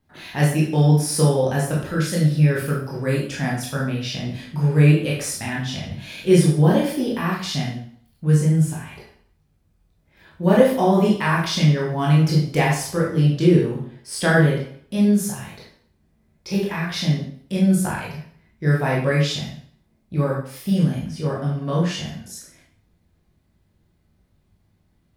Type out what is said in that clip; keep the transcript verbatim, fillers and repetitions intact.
as the old soul, as the person here for great transformation, great expansion, is what if the action was inside? What if all the action you're wanting to desperately do started inside? Take action inside your vibration, your feelings, your emotions.